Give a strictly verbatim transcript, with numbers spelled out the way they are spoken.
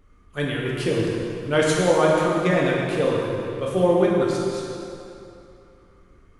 I nearly killed him, and I swore I'd come again and kill him, before witnesses.